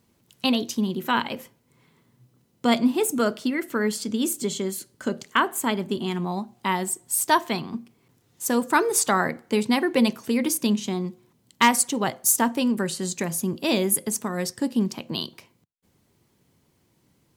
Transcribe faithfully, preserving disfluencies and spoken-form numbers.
in eighteen eighty-five. But in his book, he refers to these dishes cooked outside of the animal as stuffing. So from the start, there's never been a clear distinction as to what stuffing versus dressing is as far as cooking technique.